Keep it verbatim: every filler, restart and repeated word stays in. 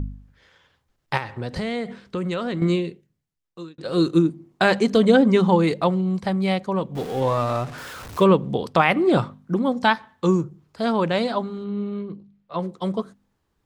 À mà thế tôi nhớ hình như ừ ừ ừ à, ý tôi nhớ hình như hồi ông tham gia câu lạc bộ ờ, câu lạc bộ toán nhờ, đúng không ta? Ừ, thế hồi đấy ông ông ông có